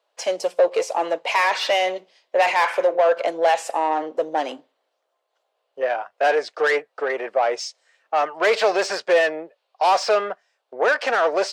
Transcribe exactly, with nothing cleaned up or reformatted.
tend to focus on the passion that I have for the work and less on the money. Yeah, that is great, great advice. Um, Rachel, this has been awesome. Where can our listeners